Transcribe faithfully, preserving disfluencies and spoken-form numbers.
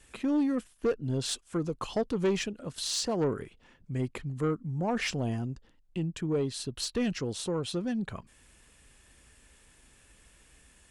Peculiar fitness for the cultivation of celery may convert marshland into a substantial source of income.